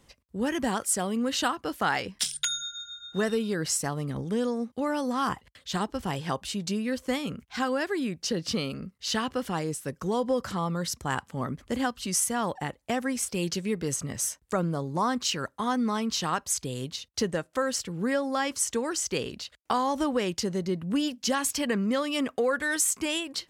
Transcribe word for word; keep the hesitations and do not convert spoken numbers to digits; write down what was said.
What about selling with Shopify? Whether you're selling a little or a lot, Shopify helps you do your thing, however you cha-ching. Shopify is the global commerce platform that helps you sell at every stage of your business. From the launch your online shop stage to the first real-life store stage, all the way to the did we just hit a million orders stage.